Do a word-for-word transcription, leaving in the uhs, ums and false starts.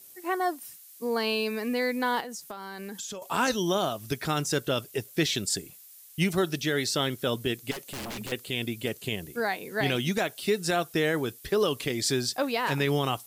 they're kind of lame and they're not as fun. So I love the concept of efficiency. You've heard the Jerry Seinfeld bit, get candy, get candy, get candy. Right, right. You know, you got kids out there with pillowcases. Oh, yeah. And they want to